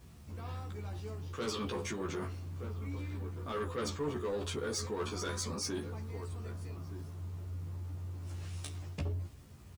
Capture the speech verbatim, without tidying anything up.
President of Georgia. I request protocol to escort His Excellency.